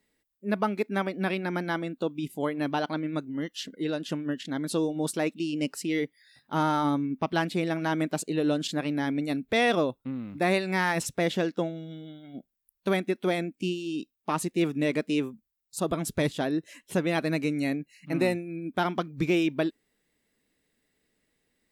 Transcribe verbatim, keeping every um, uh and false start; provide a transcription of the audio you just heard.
nabanggit na, na rin naman namin to before na balak namin mag-merch, i-launch yung merch namin. So, most likely, next year, um, paplansyahin lang namin, tas ilo-launch na rin namin yan. Pero, mm. dahil nga special tong twenty twenty, positive, negative, sobrang special, sabihin natin na ganyan. And mm. then, parang pagbigay, bal-